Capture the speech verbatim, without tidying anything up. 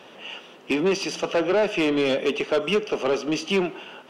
И вместе с фотографиями этих объектов разместим